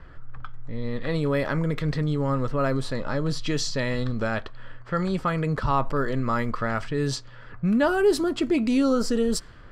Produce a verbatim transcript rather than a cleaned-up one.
And anyway, I'm going to continue on with what I was saying. I was just saying that for me, finding copper in Minecraft is not as much a big deal as it is